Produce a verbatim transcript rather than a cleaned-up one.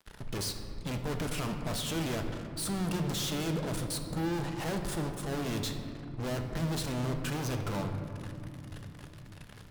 is imported from Australia, soon get the shade of its cool, healthful foliage where previously no trees had grown.